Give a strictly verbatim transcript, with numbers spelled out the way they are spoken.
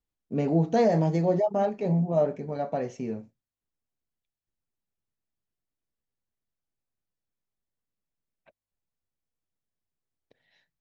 Me gusta y además llegó Yamal, que es un jugador que juega parecido.